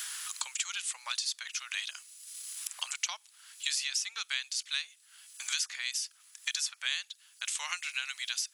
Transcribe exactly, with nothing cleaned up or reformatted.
computed from multispectral data. On the top, you see a single band display. In this case, it is the band at four hundred nanometers